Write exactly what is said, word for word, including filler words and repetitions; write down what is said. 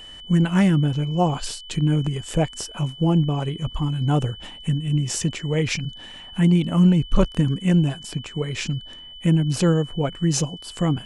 When I am at a loss to know the effects of one body upon another in any situation, I need only put them in that situation, and observe what results from it.